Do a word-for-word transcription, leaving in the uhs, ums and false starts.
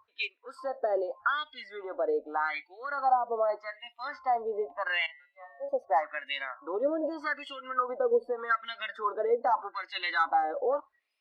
लेकिन उससे पहले आप इस वीडियो पर एक लाइक और अगर आप हमारे चैनल में फर्स्ट टाइम विजिट कर रहे हैं तो चैनल को सब्सक्राइब कर देना। डोरेमोन के इस एपिसोड में नोबिता गुस्से में अपना घर छोड़कर एक टापू पर चले जाता है और